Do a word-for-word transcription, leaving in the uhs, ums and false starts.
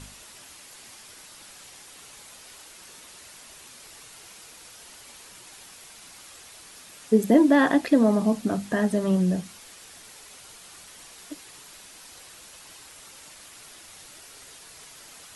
بالذات بقى أكل مامهاتنا بتاع زمان ده.